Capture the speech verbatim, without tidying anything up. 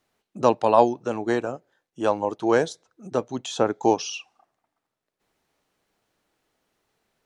Del Palau de Noguera i al nord-oest de Puigcercós.